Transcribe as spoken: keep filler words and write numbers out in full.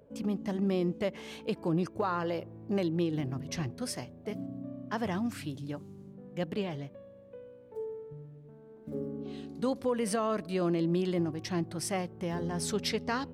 sentimentalmente e con il quale nel millenovecentosette avrà un figlio, Gabriele. Dopo l'esordio nel millenovecentosette alla Società